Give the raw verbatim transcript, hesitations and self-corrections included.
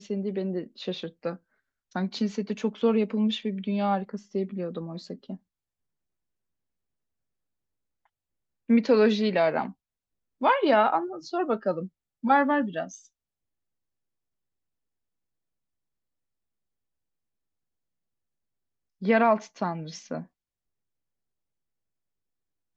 sindiği beni de şaşırttı. Sanki Çin seti çok zor yapılmış ve bir dünya harikası diye biliyordum oysa ki. Mitolojiyle aram. Var ya, anla, sor bakalım. Var var biraz. Yeraltı tanrısı.